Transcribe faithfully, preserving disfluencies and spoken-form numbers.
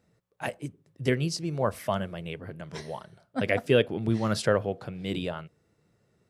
I, it, there needs to be more fun in my neighborhood, number one. Like, I feel like when we want to start a whole committee on